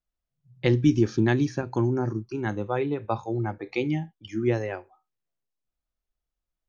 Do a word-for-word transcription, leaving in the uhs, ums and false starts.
El vídeo finaliza con una rutina de baile bajo una pequeña lluvia de agua.